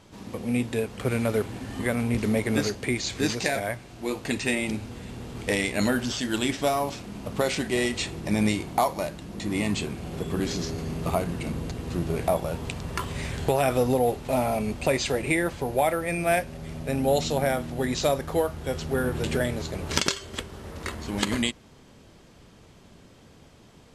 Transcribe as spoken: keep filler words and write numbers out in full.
But we need to put another, we're going to need to make another this, piece for this, this cap guy. Will contain a, an emergency relief valve, a pressure gauge, and then the outlet to the engine that produces the hydrogen through the outlet. We'll have a little um, place right here for water inlet. Then we'll also have where you saw the cork, that's where the drain is going to be. So when you need